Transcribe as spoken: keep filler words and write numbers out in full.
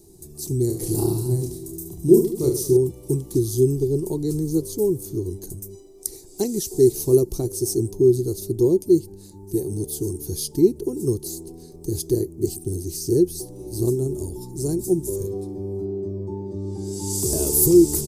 zu mehr Klarheit, Motivation und gesünderen Organisationen führen kann. Ein Gespräch voller Praxisimpulse, das verdeutlicht, wer Emotionen versteht und nutzt, der stärkt nicht nur sich selbst, sondern auch sein Umfeld. Erfolg